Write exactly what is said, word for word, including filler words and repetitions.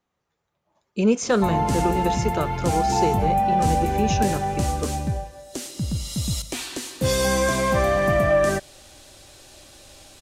Inizialmente l'università trovò sede in un edificio in affitto.